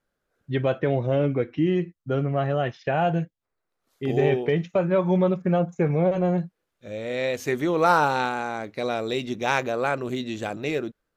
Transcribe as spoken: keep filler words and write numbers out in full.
de bater um rango aqui, dando uma relaxada, e de Pô, repente fazer alguma no final de semana, né? é, você viu lá aquela Lady Gaga lá no Rio de Janeiro?